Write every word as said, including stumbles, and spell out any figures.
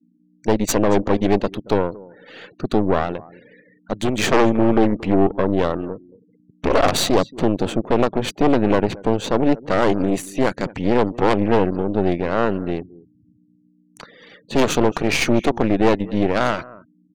Dai diciannove in poi diventa tutto, tutto uguale, aggiungi solo un uno in più ogni anno. Però sì, appunto, su quella questione della responsabilità inizi a capire un po', a vivere nel mondo dei grandi. Cioè io sono cresciuto con l'idea di dire, ah,